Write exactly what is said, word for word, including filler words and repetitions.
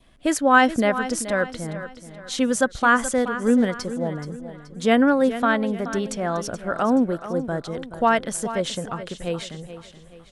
His wife never disturbed him. She was a placid, ruminative woman, generally finding the details of her own weekly budget quite a sufficient occupation.